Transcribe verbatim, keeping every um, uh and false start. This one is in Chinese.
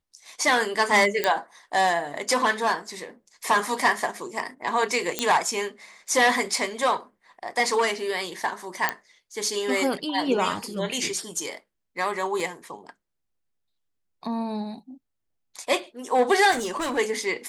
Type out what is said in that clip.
像你刚才这个呃《甄嬛传》，就是反复看，反复看。然后这个《一把青》虽然很沉重，呃，但是我也是愿意反复看，就是因为就很有意它里面有义吧，这很多历史种剧。细节，然后人物也很丰满。嗯，哎，你我不知道你会不会就是